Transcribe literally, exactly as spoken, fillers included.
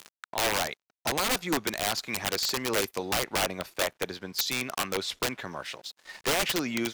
Alright, a lot of you have been asking how to simulate the light riding effect that has been seen on those Sprint commercials. They actually use